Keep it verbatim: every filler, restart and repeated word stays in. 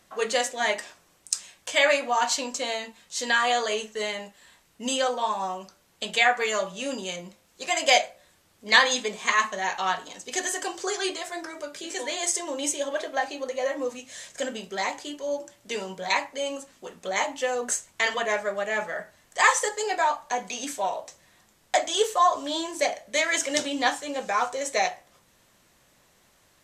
with just like Kerry Washington, Shania Lathan, Nia Long, and Gabrielle Union, you're going to get not even half of that audience. Because it's a completely different group of people. Because they assume when you see a whole bunch of black people together in a movie, it's going to be black people doing black things with black jokes and whatever, whatever. That's the thing about a default. A default means that there is going to be nothing about this that